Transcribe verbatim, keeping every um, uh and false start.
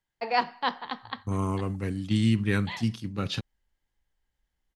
No, vabbè, libri antichi, bacia